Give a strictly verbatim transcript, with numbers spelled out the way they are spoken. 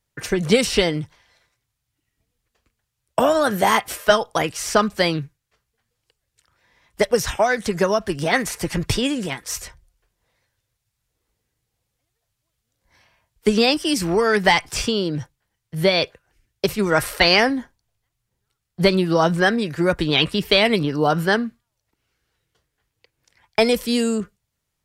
tradition, all of that felt like something that was hard to go up against, to compete against. The Yankees were that team that if you were a fan, then you loved them. You grew up a Yankee fan and you loved them. And if you